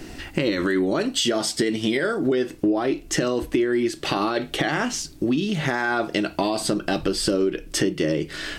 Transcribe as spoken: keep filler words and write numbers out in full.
Hey everyone, Justin here with Whitetail Theories Podcast. We have an awesome episode today.